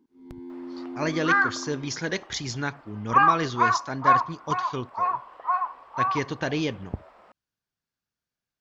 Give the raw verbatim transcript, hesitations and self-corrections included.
Ale jelikož se výsledek příznaků normalizuje standardní odchylkou, tak je to tady jedno.